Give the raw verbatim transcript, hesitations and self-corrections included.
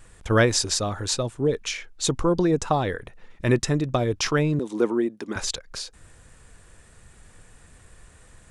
Teresa saw herself rich, superbly attired, and attended by a train of liveried domestics.